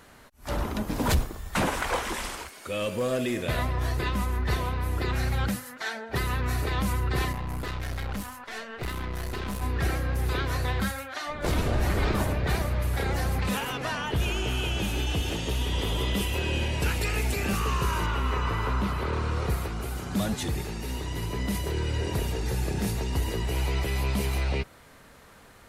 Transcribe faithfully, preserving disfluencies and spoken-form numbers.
కబాలిరా మంచిది.